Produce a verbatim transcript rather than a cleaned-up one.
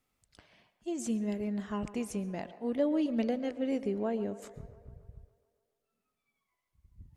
Izimer inehheṛ tizimer, ula wi yemlan abrid i wayeḍ.